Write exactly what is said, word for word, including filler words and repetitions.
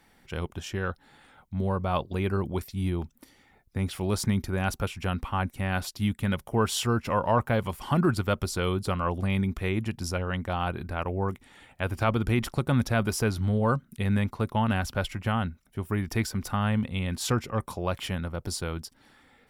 which I hope to share more about later with you. Thanks for listening to the Ask Pastor John podcast. You can, of course, search our archive of hundreds of episodes on our landing page at desiring god dot org. At the top of the page, click on the tab that says More, and then click on Ask Pastor John. Feel free to take some time and search our collection of episodes.